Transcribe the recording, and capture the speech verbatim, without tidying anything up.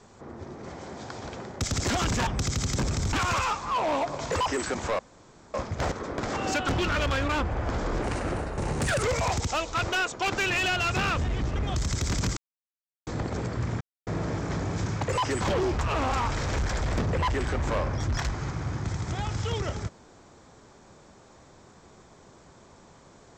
Contact! Kill confirmed. ستكون على ما يرام. القناص قتل إلى الأمام. Kill confirmed. Kill confirmed. Male shooter.